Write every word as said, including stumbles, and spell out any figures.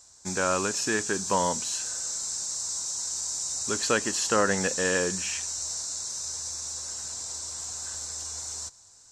And uh, let's see if it bumps. Looks like it's starting to edge.